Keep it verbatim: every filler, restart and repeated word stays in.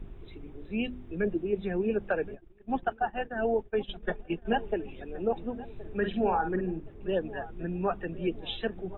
يزيد بمندوبية الجهوية للتربية. الملتقى هذا هو باش يتمثل يعني نأخذ مجموعة من من معتمدية الشركوا